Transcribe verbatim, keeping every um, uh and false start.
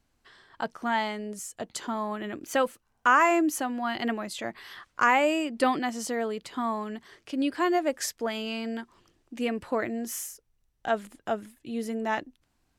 a cleanse, a tone. And so if I'm someone, and a moisture, I don't necessarily tone. Can you kind of explain the importance of of using that